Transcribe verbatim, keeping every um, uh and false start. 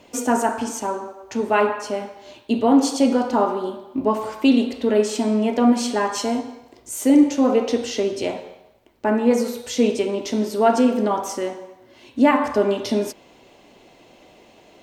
zapisał: czuwajcie i bądźcie gotowi, bo w chwili, której się nie domyślacie, Syn Człowieczy przyjdzie. Pan Jezus przyjdzie niczym złodziej w nocy. Jak to niczym